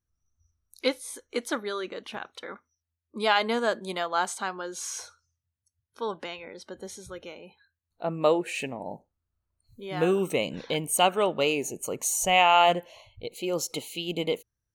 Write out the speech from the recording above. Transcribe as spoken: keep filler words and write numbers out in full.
It's it's a really good chapter. Yeah, I know that, you know, last time was full of bangers, but this is like a... emotional. Yeah. Moving. In several ways. It's like sad. It feels defeated. It